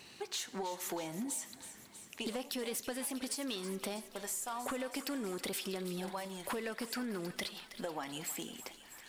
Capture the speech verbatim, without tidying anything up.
Il vecchio rispose semplicemente: quello che tu nutri, figlio mio, quello che tu nutri.